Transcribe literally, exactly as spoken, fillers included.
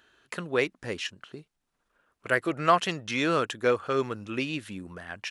I can wait patiently, but I could not endure to go home and leave you, Madge.